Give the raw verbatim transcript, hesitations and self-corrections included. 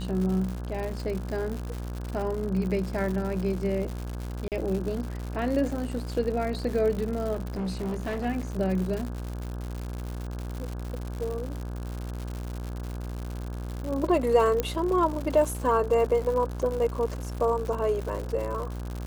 ama gerçekten tam bir bekarlığa geceye uygun. Ben de sana şu Stradivarius'ta gördüğümü attım şimdi. Sence hangisi daha güzel? Bu da güzelmiş ama bu biraz sade. Benim attığım dekoltesi falan daha iyi bence ya.